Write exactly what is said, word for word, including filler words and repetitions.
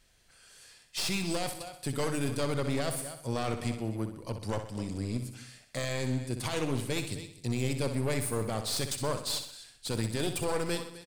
She left to go to the W W F. A lot of people would abruptly leave. And the title was vacant in the A W A for about six months. So they did a tournament.